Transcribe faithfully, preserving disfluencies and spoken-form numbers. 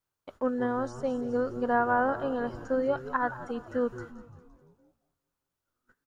Un nuevo single grabado en el estudio Attitude.